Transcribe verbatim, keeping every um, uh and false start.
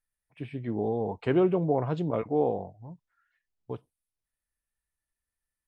주식이고 개별 종목은 하지 말고 어? 뭐